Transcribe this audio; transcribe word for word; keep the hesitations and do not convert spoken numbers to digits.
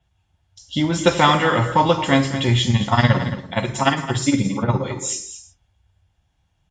He was the founder of public transportation in Ireland at a time preceding railways.